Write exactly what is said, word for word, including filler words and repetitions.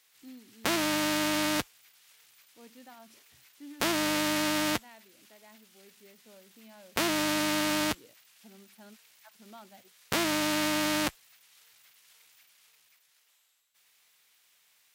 嗯嗯，我知道，就是大饼大家是不会接受，一定要有才能才能把它捆绑在一起。